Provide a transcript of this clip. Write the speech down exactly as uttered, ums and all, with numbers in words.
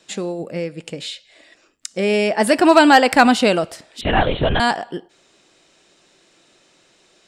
שהוא ביקש. אז זה כמובן מעלה כמה שאלות. שאלה ראשונה...